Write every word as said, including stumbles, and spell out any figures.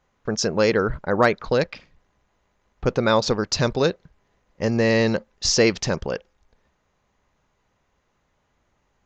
print later, I right click, put the mouse over template, and then save template.